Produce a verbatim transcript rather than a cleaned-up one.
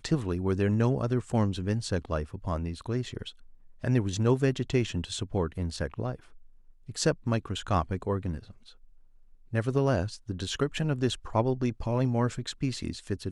actively were there no other forms of insect life upon these glaciers, and there was no vegetation to support insect life, except microscopic organisms. Nevertheless, the description of this probably polymorphic species fits a